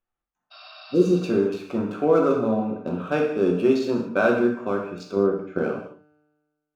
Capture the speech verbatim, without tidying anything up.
Visitors can tour the home and hike the adjacent Badger Clark Historic Trail.